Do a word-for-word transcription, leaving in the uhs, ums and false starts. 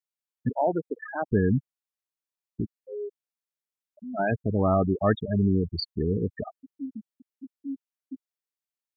And all this had happened because Ananias had allowed the arch enemy of the Spirit of God